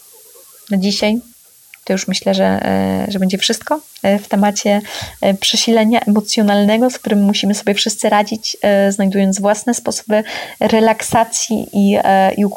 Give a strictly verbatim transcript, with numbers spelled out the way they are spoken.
Na dzisiaj to już myślę, że, że będzie wszystko w temacie przesilenia emocjonalnego, z którym musimy sobie wszyscy radzić, znajdując własne sposoby relaksacji i, i